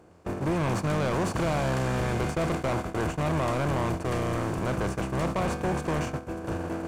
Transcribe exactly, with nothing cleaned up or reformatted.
Bijām nelielu uzkrājumu, bet sapratām, ka priekš normāla remonta nepieciešami vēl pāris tūkstoši.